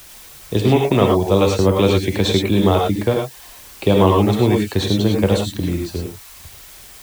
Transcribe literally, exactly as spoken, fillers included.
És molt coneguda la seva classificació climàtica, que amb algunes modificacions encara s'utilitza.